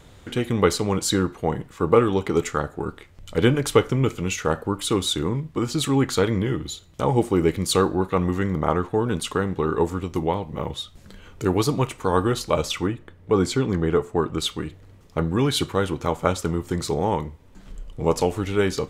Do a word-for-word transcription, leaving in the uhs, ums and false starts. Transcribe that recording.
Taken by someone at Cedar Point for a better look at the track work. I didn't expect them to finish track work so soon, but this is really exciting news. Now hopefully they can start work on moving the Matterhorn and Scrambler over to the Wild Mouse. There wasn't much progress last week, but they certainly made up for it this week. I'm really surprised with how fast they move things along. Well, that's all for today's episode.